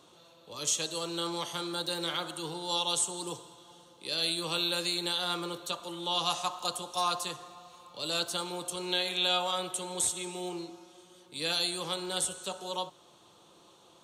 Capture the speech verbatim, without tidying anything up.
وأشهد أن محمدًا عبده ورسوله. يا أيها الذين آمنوا اتقوا الله حق تقاته ولا تموتن إلا وأنتم مسلمون. يا أيها الناس اتقوا ربكم